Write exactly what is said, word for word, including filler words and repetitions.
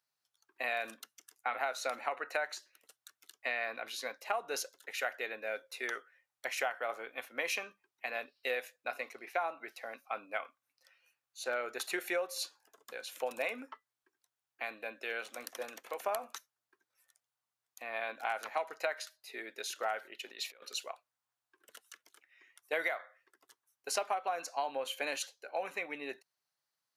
and I have some helper text, and I'm just going to tell this extract data node to extract relevant information, and then if nothing could be found, return unknown. So there's two fields. There's full name, and then there's LinkedIn profile. And I have some helper text to describe each of these fields as well. There we go. The sub pipeline is almost finished. The only thing we need to